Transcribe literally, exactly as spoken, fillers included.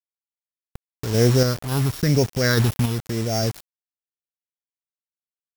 So there's a, there's a single player I just made for you guys.